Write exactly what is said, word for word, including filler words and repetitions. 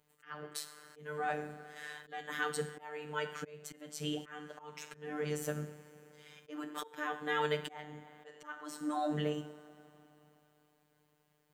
out in a row. Learn how to bury my creativity and entrepreneurism. It would pop out now and again, but that was normally